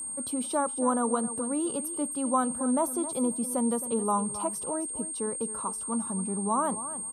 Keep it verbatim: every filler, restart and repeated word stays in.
to sharp one oh one three, it's fifty won per message, and if you send us a long text or a picture, it costs one hundred won.